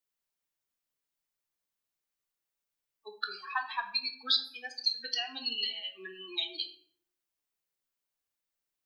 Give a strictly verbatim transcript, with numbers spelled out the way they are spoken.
اوكي، هل حابين الكوسه؟ في ناس بتحب تعمل من يعني